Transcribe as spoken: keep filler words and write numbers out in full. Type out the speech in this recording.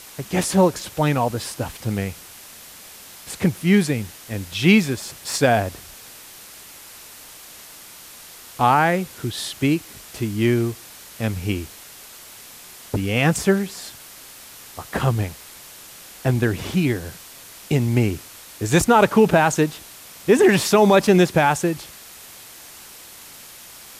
I guess he'll explain all this stuff to me. It's confusing. And Jesus said, I who speak to you am he. The answers are coming, and they're here in me. Is this not a cool passage? Isn't there just so much in this passage?